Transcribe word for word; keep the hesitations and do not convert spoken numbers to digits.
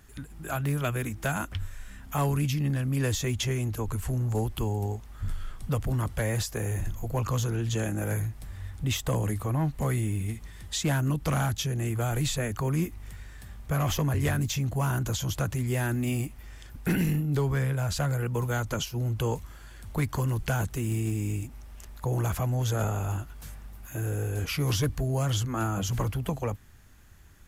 a dire la verità ha origini nel milleseicento, che fu un voto dopo una peste o qualcosa del genere di storico, no? Poi si hanno tracce nei vari secoli, però insomma gli anni cinquanta sono stati gli anni dove la saga del Borgata ha assunto quei connotati con la famosa eh, Sciorse Puars, ma soprattutto con la